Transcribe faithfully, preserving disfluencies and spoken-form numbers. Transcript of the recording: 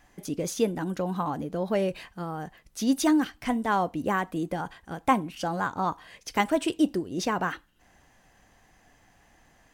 几个县当中哈，你都会呃即将啊看到比亚迪的呃诞生了哦，赶快去一睹一下吧。